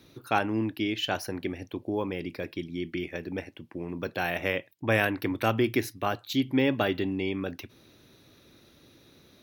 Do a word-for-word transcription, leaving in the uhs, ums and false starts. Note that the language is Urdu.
قانون کے شاسن کے مہتو کو امریکہ کے لیے بے حد مہتوپورن بتایا ہے۔ بیان کے مطابق اس بات چیت میں بائیڈن نے مدھیہ